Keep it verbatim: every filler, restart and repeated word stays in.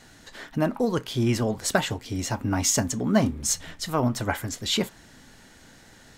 And then all the keys, all the special keys, have nice sensible names. So if I want to reference the shift